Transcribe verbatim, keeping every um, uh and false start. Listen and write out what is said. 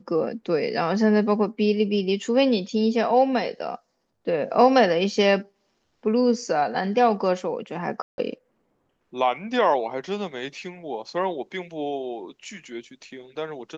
个，对，然后现在包括哔哩哔哩，除非你听一些欧美的，对，欧美的一些 blues 啊蓝调歌手，我觉得还可以。蓝调我还真的没听过，虽然我并不拒绝去听，但是我真